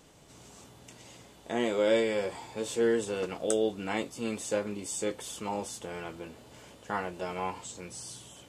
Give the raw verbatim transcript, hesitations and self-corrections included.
Anyway, uh, this here is an old nineteen seventy-six small stone I've been trying to demo since